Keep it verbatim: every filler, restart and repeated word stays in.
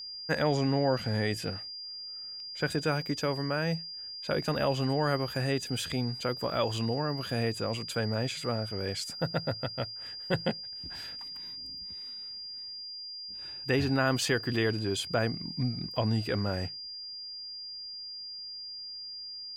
Elsenor geheten. Zegt dit eigenlijk iets over mij? Zou ik dan Elsenor hebben geheten misschien? Zou ik wel Elsenor hebben geheten als er twee meisjes waren geweest? Deze naam circuleerde dus bij Aniek en mij.